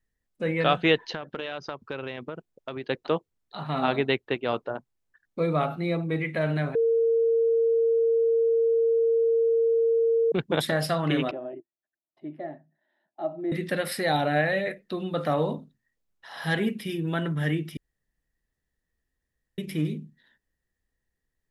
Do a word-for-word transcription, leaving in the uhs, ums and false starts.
सही है ना। काफी अच्छा प्रयास आप कर रहे हैं, पर अभी तक तो आगे हाँ। देखते क्या होता है। कोई बात नहीं, अब मेरी टर्न है भाई। कुछ ऐसा होने ठीक है वाला। भाई। ठीक है। अब मेरी तरफ से आ रहा है, तुम बताओ। हरी थी मन भरी थी थी